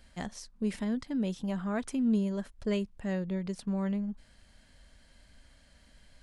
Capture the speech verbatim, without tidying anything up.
Yes, we found him making a hearty meal of plate powder this morning.